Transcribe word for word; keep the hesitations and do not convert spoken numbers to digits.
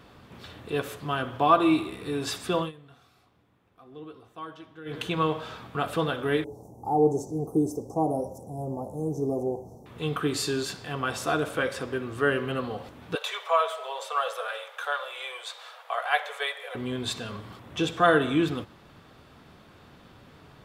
If my body is feeling a little bit lethargic during chemo, we're not feeling that great, I will just increase the product and my energy level increases, and my side effects have been very minimal. The two products from Golden Sunrise that I currently use are Activate and Immune Stem. Just prior to using them,